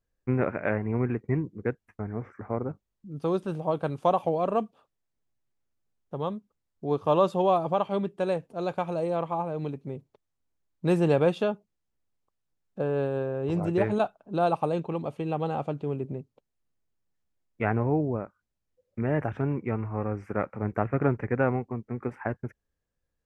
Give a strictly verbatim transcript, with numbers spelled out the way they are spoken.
يعني يوم الاثنين بجد، يعني وصل الحوار ده. انت وصلت الحوار كان فرحه وقرب. تمام. وخلاص هو فرحه يوم التلات، قال لك احلى ايه، اروح احلى يوم الاثنين. نزل يا باشا. آه ينزل وبعدين يحلق، لا لا، حلاقين كلهم قافلين لما انا قفلت يوم الاثنين. يعني هو مات عشان، يا نهار ازرق. طب انت على فكره انت كده ممكن تنقذ حياه ناس